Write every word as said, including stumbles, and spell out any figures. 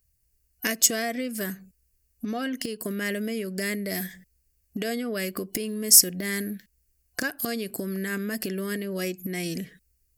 Achua river mol ki i kumalo me Uganda donyo wa i kupiny me Sudan ka onyo i kom nam ma kilwongo ni White Nile.